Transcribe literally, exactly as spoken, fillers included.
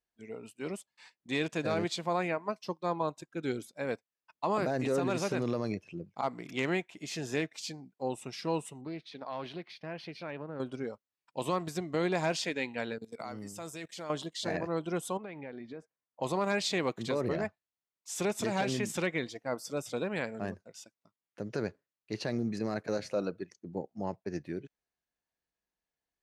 sürdürüyoruz diyoruz. Diğeri tedavi Evet. için falan yapmak çok daha mantıklı diyoruz. Evet. Ama Bence öyle insanlar bir zaten sınırlama getirilebilir. abi yemek için, zevk için olsun, şu olsun, bu için, avcılık için, her şey için hayvanı öldürüyor. O zaman bizim böyle her şeyde engellemedir abi. Hmm. İnsan zevk için, avcılık için Evet. hayvanı öldürüyorsa onu da engelleyeceğiz. O zaman her şeye bakacağız Doğru böyle. ya. Sıra sıra her Geçen şey gün sıra gelecek abi. Sıra sıra değil mi yani öyle aynen. bakarsak da? Tabii tabii. Geçen gün bizim arkadaşlarla birlikte bu muhabbet ediyoruz.